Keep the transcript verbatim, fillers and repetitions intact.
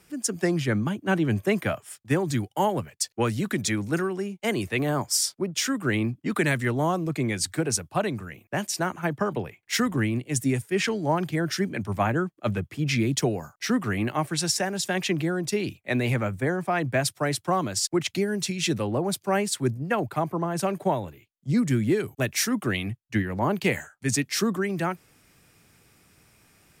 even some things you might not even think of. They'll do all of it, while you can do literally anything else. With TruGreen, you can have your lawn looking as good as a putting green. That's not hyperbole. TruGreen is the official lawn care treatment provider of the P G A Tour. TruGreen offers a satisfaction guarantee, and they have a verified best price promise, which guarantees you the lowest price with no compromise on quality. You do you. Let TruGreen do your lawn care. Visit TruGreen dot com.